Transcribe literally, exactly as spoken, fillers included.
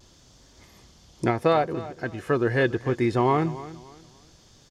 Now I thought it would, I'd be further ahead to put these on,